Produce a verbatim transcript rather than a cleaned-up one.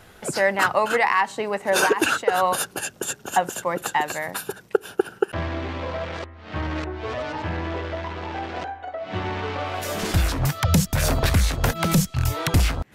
Sir, now over to Ashley with her last show of sports ever.